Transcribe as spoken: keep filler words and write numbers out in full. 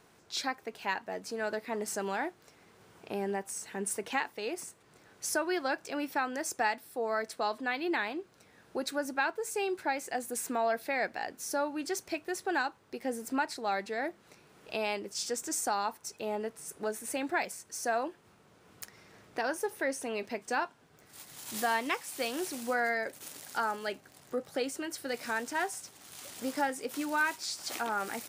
check the cat beds. You know, they're kind of similar, and that's hence the cat face. So we looked and we found this bed for twelve ninety-nine, which was about the same price as the smaller ferret bed. So we just picked this one up because it's much larger and it's just as soft, and it was the same price. So that was the first thing we picked up. The next things were um, like replacements for the contest, because if you watched, um, I